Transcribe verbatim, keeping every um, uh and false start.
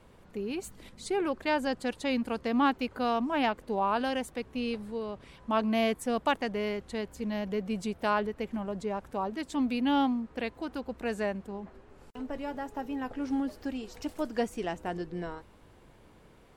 și el lucrează cercei într-o tematică mai actuală, respectiv magneți, partea de ce ține de digital, de tehnologie actuală. Deci îmbinăm trecutul cu prezentul. În perioada asta vin la Cluj mulți turiști. Ce pot găsi la standul dumneavoastră?